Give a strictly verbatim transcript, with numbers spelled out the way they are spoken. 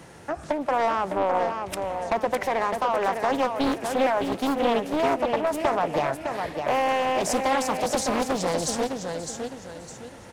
πριν προλάβω να το επεξεργαστώ όλο αυτό, γιατί στη λεωργική ηλικία το περνάς πιο βαριά. Ε, Εσύ τώρα σε αυτό το σημείο της ζωής σου